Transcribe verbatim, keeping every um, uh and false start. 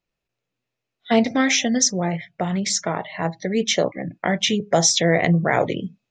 Hindmarsh and his wife, Bonnie Scott, have three children: Archie, Buster, and Rowdy.